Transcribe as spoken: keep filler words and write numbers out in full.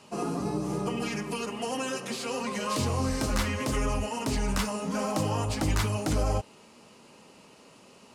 I'm waiting for the moment I can show you, show you. Baby girl, I want you to know, I want you, you know.